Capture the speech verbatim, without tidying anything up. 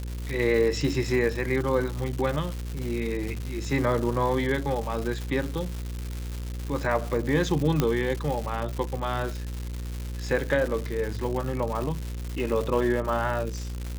Eh, sí, sí, sí, ese libro es muy bueno y, y sí, no, el uno vive como más despierto, o sea, pues vive en su mundo, vive como más, un poco más cerca de lo que es lo bueno y lo malo, y el otro vive más,